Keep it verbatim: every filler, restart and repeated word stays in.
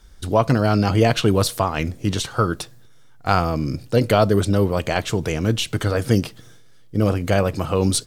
He's walking around now. He actually was fine. He just hurt. Um, thank God there was no like actual damage, because I think, you know, with a guy like Mahomes,